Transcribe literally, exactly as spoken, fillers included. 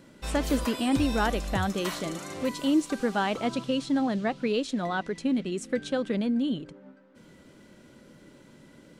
such as the Andy Roddick Foundation, which aims to provide educational and recreational opportunities for children in need.